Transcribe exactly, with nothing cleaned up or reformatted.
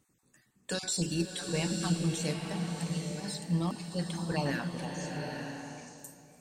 Tot seguit trobem el concepte "enigmes no retrogradables".